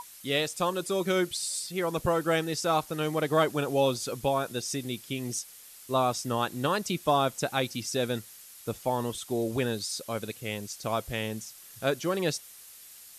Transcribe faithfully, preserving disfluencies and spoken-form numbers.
Yes, time to talk hoops here on the program this afternoon. What a great win it was by the Sydney Kings last night. ninety-five to eighty-seven, the final score, winners over the Cairns Taipans. Uh, joining us